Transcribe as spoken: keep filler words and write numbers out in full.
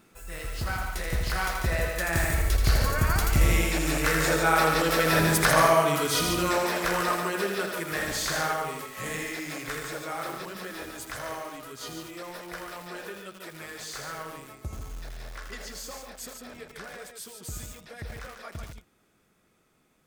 Drop that, drop that thing. Hey, there's a lot of women in this party, but you the only one I'm really looking at, shouty. Hey, there's a lot of women in this party, but you the only one I'm really looking at, shouty. It's just only took me a glass too. See you back it up like you